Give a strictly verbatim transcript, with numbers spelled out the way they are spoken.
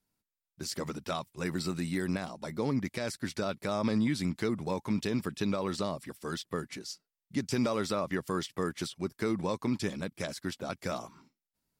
Discover the top flavors of the year now by going to Caskers dot com and using code welcome ten for ten dollars off your first purchase. Get ten dollars off your first purchase with code welcome ten at Caskers dot com.